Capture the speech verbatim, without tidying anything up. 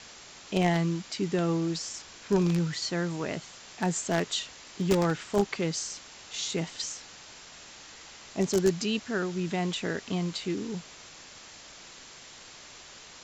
and to those whom you serve with. As such, your focus shifts. And so the deeper we venture into